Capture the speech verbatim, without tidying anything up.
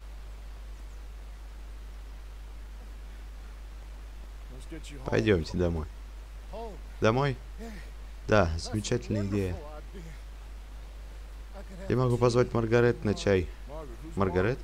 Пойдемте домой. Домой? Да, замечательная идея. Я могу позвать Маргарет на чай. Маргарет?